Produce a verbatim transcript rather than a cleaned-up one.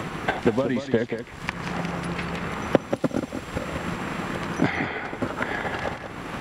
the buddy stick.